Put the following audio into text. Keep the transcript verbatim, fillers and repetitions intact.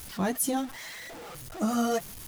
fața.